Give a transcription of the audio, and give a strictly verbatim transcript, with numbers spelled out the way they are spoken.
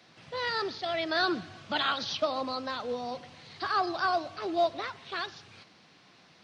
I'm sorry, ma'am, but I'll show 'em on that walk. I'll, I'll, I'll walk that fast.